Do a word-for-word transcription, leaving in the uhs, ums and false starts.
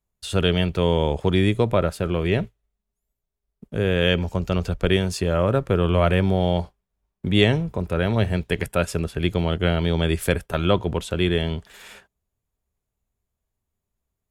asesoramiento jurídico para hacerlo bien. Eh, hemos contado nuestra experiencia ahora, pero lo haremos bien, contaremos. Hay gente que está deseando salir, como el gran amigo Medifer, está loco por salir en